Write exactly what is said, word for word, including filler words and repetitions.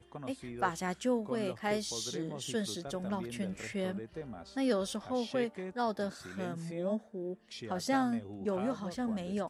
哎，大家就会开始顺时钟绕圈圈，那有的时候会绕得很模糊，好像有又好像没有，